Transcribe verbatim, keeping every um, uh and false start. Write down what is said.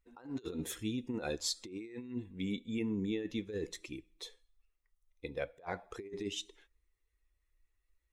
anderen Frieden als den, wie ihn mir die Welt gibt. In der Bergpredigt